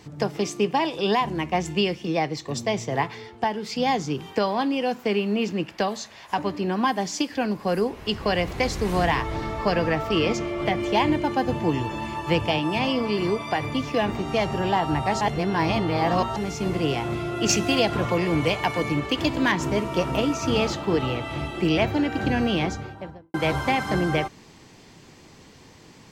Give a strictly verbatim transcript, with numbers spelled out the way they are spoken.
Το φεστιβάλ Λάρνακας δύο χιλιάδες είκοσι τέσσερα παρουσιάζει το όνειρο θερινής νυκτός από την ομάδα σύγχρονου χορού «Οι Χορευτές του Βορρά». Χορογραφίες Τατιάνα Παπαδοπούλου. δεκαεννέα Ιουλίου, Πατήχιο Αμφιθέατρο Λάρνακας, θέμα έννεα με συντρία. Εισιτήρια προπολούνται από την Ticketmaster και έι σι ες Courier. Τηλέφωνο επικοινωνίας εβδομήντα επτά εβδομήντα επτά.